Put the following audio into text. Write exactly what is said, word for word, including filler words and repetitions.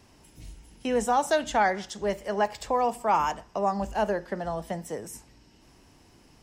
He was also charged with electoral fraud, along with other criminal offenses.